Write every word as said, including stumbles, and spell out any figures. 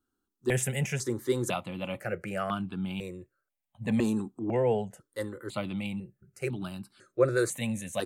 there's some interesting things out there that are kind of beyond the main the main world and or sorry the main Tablelands. One of those things is like